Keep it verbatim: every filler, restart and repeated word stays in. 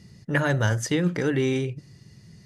Nó hơi mệt xíu, kiểu đi